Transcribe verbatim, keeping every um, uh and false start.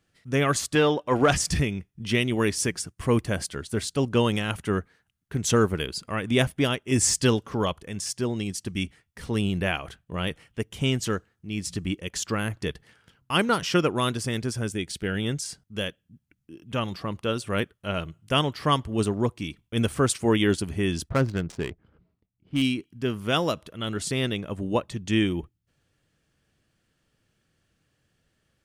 They are still arresting January sixth protesters. They're still going after conservatives. All right, the F B I is still corrupt and still needs to be cleaned out. Right, the cancer needs to be extracted. I'm not sure that Ron DeSantis has the experience that Donald Trump does. Right, um, Donald Trump was a rookie in the first four years of his presidency. He developed an understanding of what to do